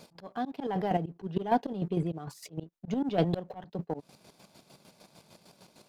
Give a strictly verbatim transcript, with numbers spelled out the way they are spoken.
anche alla gara di pugilato nei pesi massimi, giungendo al quarto posto.